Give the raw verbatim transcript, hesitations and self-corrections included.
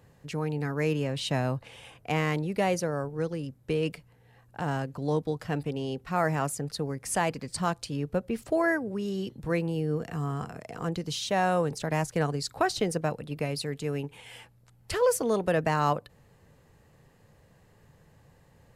joining our radio show. And you guys are a really big uh, global company, powerhouse, and so we're excited to talk to you. But before we bring you uh, onto the show and start asking all these questions about what you guys are doing, tell us a little bit about